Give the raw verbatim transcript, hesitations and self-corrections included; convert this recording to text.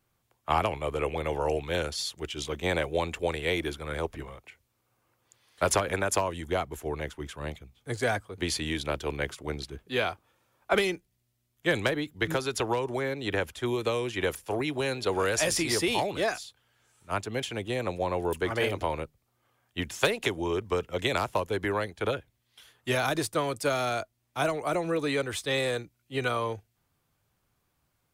I don't know that a win over Ole Miss, which is, again, at one twenty-eight, is going to help you much. That's all, and that's all you've got before next week's rankings. Exactly. V C U's not till next Wednesday. Yeah. I mean, again, maybe because it's a road win, you'd have two of those. You'd have three wins over S E C, S E C opponents. Yeah. Not to mention, again, a one over a Big I Ten mean, opponent. You'd think it would, but, again, I thought they'd be ranked today. Yeah, I just don't uh, – I don't I don't really understand, you know,